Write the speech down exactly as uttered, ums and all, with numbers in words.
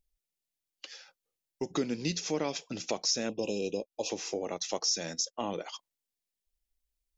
We kunnen niet vooraf een vaccin bereiden of een voorraad vaccins aanleggen.